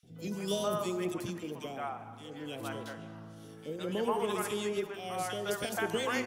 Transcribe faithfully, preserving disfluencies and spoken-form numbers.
You love being with the people of God in your life. And in a moment, we're going to continue with our service. Pastor Brady.